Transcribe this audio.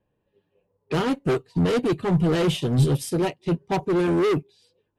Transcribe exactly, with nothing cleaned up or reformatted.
Guidebooks may be compilations of selected popular routes.